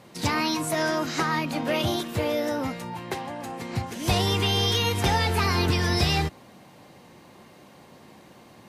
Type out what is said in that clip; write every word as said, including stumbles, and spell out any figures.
Trying so hard to break through. Maybe it's your time to live.